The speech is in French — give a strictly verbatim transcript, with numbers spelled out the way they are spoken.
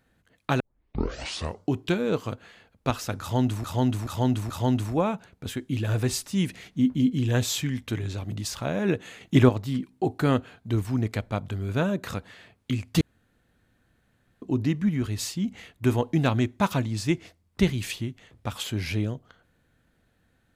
à la hauteur, par sa grande voix, grande voix, grande voix, grande voix, parce qu'il investive, il, il, il insulte les armées d'Israël, il leur dit « Aucun de vous n'est capable de me vaincre », il témoigne au début du récit devant une armée paralysée, terrifiée par ce géant